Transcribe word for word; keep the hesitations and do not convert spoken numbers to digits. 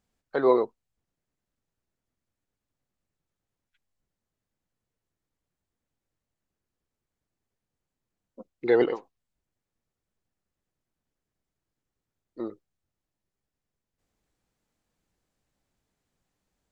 حلو قوي. جميل قوي.